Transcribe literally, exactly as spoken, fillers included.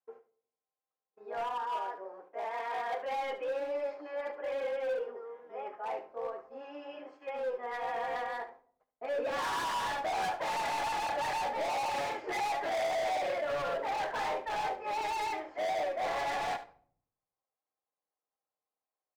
Я до тебе більш не прийду, нехай хтось інший йде. Я до тебе більш не прийду, нехай хтось інший йде.